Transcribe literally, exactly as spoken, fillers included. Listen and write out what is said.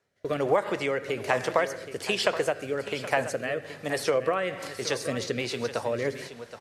We're going to work with European counterparts. The Taoiseach is at the European Council now. Minister O'Brien has just finished a meeting with the hauliers.